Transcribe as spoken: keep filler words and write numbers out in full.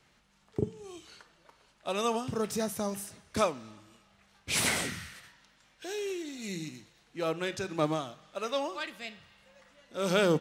Another one. Protea South. Come. Hey, you are anointed, Mama. Another one. Uh-huh.